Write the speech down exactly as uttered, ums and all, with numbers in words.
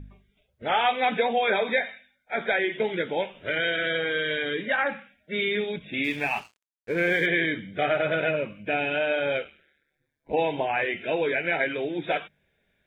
啱啱想開口啫，阿濟公就講：誒，一兆錢啊！誒，唔得唔得，嗰個賣狗嘅人咧係老實，